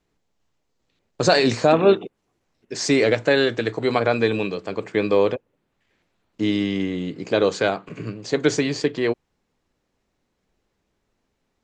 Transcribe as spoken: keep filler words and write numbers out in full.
O sea, el Hubble, sí, acá está el telescopio más grande del mundo, están construyendo ahora. Y, y claro, o sea, siempre se dice que